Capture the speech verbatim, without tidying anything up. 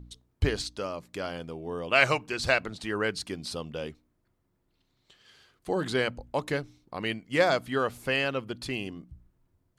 pissed off guy in the world. I hope this happens to your Redskins someday. For example, okay, I mean, yeah, if you're a fan of the team